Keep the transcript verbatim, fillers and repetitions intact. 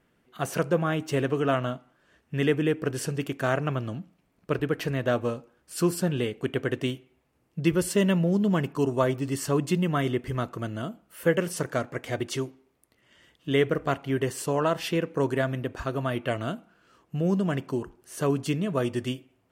അശ്രദ്ധമായ ചെലവുകളാണ് നിലവിലെ പ്രതിസന്ധിക്ക് കാരണമെന്നും പ്രതിപക്ഷ നേതാവ് സൂസൻ ലേ കുറ്റപ്പെടുത്തി. ദിവസേന മൂന്ന് മണിക്കൂർ വൈദ്യുതി സൗജന്യമായി ലഭ്യമാക്കുമെന്ന് ഫെഡറൽ സർക്കാർ പ്രഖ്യാപിച്ചു. ലേബർ പാർട്ടിയുടെ സോളാർ ഷെയർ പ്രോഗ്രാമിന്റെ ഭാഗമായിട്ടാണ് മൂന്ന് മണിക്കൂർ സൗജന്യ വൈദ്യുതി.